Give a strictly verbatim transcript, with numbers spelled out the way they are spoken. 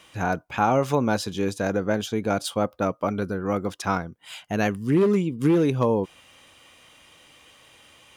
had powerful messages that eventually got swept up under the rug of time. And I really, really hope